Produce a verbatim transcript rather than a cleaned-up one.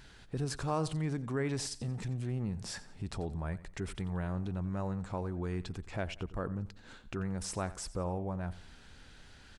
"It has caused me the greatest inconvenience," he told Mike, drifting round in a melancholy way to the cash department during a slack spell one afternoon.